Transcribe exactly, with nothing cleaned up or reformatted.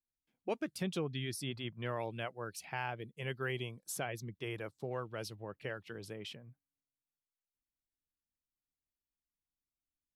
What potential do you see deep neural networks have in integrating seismic data for reservoir characterization?